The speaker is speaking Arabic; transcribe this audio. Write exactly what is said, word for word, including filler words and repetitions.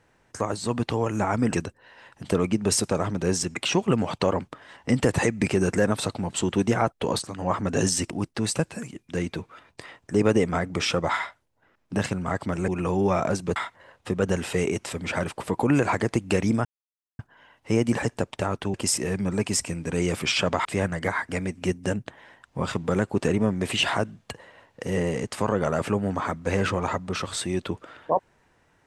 يطلع الضابط هو اللي عامل كده. انت لو جيت بصيت على احمد عز بك شغل محترم، انت تحب كده تلاقي نفسك مبسوط، ودي عادته اصلا. هو احمد عز والتويستات بدايته تلاقيه بادئ معاك بالشبح، داخل معاك ملاك اللي هو اثبت في بدل فائت، فمش عارف، فكل الحاجات الجريمه هي دي الحته بتاعته. كس... ملاك اسكندريه في الشبح فيها نجاح جامد جدا، واخد بالك، وتقريبا مفيش حد اه اتفرج على افلامه وما حبهاش ولا حب شخصيته.